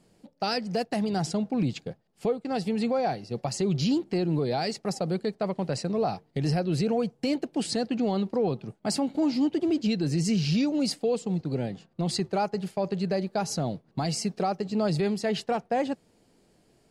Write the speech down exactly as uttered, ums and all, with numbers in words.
de determinação política. Foi o que nós vimos em Goiás. Eu passei o dia inteiro em Goiás para saber o que estava acontecendo lá. Eles reduziram oitenta por cento de um ano para o outro. Mas foi um conjunto de medidas, exigiu um esforço muito grande. Não se trata de falta de dedicação, mas se trata de nós vermos se a estratégia